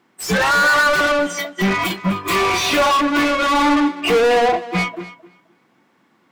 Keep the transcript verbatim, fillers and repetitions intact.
Sometimes you really don't care.